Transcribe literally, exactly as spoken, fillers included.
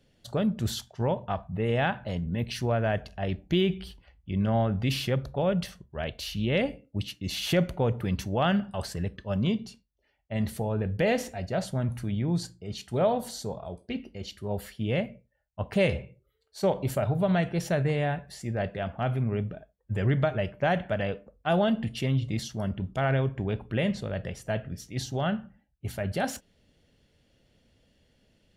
going to scroll up there and make sure that I pick, you know, this shape code right here, which is shape code twenty-one. I'll select on it. And for the base, I just want to use H twelve. So I'll pick H twelve here. Okay. So if I hover my cursor there, see that I'm having ribbon, the ribbon like that, but I, I want to change this one to parallel to work plane so that I start with this one. If I just